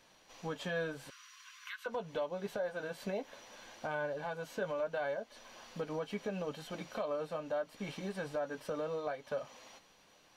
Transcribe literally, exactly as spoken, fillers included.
which is it's about double the size of this snake, and it has a similar diet. But what you can notice with the colors on that species is that it's a little lighter.